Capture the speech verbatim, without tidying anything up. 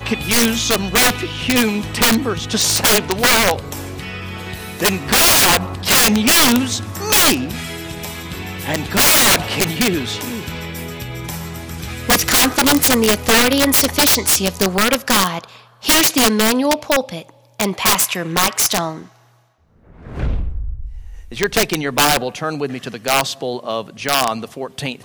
could use some rough-hewn timbers to save the world, then God can use me, and God can use you. With confidence in the authority and sufficiency of the Word of God, here's the Emmanuel Pulpit and Pastor Mike Stone. As you're taking your Bible, turn with me to the Gospel of John, the fourteenth